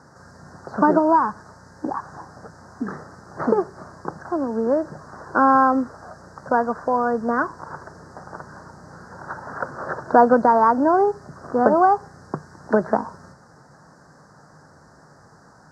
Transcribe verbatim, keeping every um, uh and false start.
Should I go last? Yes. It's kind of weird. Um, do I go forward now? Do I go diagonally? The other way? Which way?